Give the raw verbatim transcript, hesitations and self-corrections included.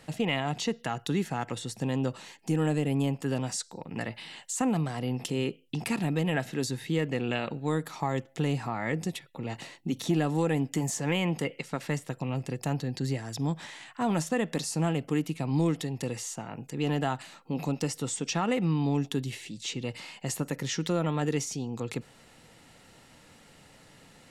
Alla fine ha accettato di farlo sostenendo di non avere niente da nascondere. Sanna Marin, che incarna bene la filosofia del work hard, play hard, cioè quella di chi lavora intensamente e fa festa con altrettanto entusiasmo, ha una storia personale e politica molto interessante. Viene da un contesto sociale molto difficile. È stata cresciuta da una madre single che